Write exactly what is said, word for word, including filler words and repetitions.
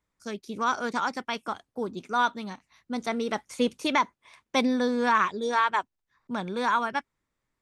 เคยคิดว่าเออถ้าอ้อจะไปเกาะกูดอีกรอบนึงอ่ะมันจะมีแบบทริปที่แบบเป็นเรือเรือแบบเหมือนเรือเอาไว้แบบ